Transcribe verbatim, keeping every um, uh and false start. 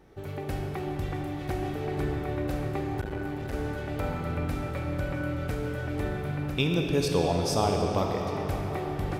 Aim the pistol on the side of a bucket.